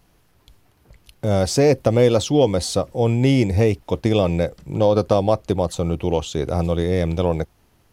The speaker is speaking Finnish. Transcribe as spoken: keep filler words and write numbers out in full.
Se, että meillä Suomessa on niin heikko tilanne, no otetaan Matti Mattsson nyt ulos siitä, hän oli E M neljä